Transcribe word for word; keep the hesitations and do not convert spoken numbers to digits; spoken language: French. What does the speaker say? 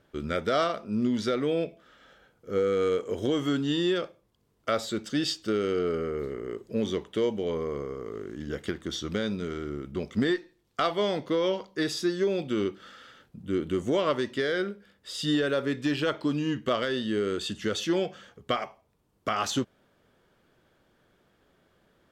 Nada, nous allons euh, revenir à ce triste euh, onze octobre, euh, il y a quelques semaines, euh, donc. Mais avant encore, essayons de, de, de voir avec elle si elle avait déjà connu pareille euh, situation, pas, pas à ce